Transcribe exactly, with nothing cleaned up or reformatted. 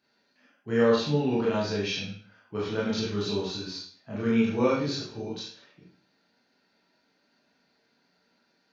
We are a small organization with limited resources, and we need worker support